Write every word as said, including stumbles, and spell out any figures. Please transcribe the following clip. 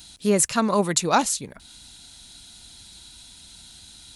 He has come over to us, you know.